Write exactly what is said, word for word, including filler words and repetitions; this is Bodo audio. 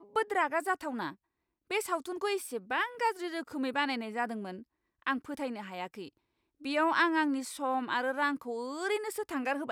जोबोद रागा जाथावना! बे सावथुनखौ इसेबां गाज्रि रोखोमै बानायनाय जादोंमोन, आं फोथायनो हायाखै। बेयाव आं आंनि सम आरो रांखौ ओरैनोसो थांगारहोबाय!